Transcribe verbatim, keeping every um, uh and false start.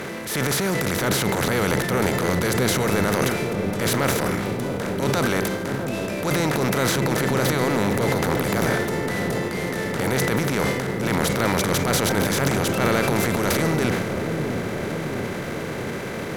Si desea utilizar su correo electrónico desde su ordenador, smartphone o tablet, puede encontrar su configuración un poco complicada. En este vídeo le mostramos los pasos necesarios para la configuración del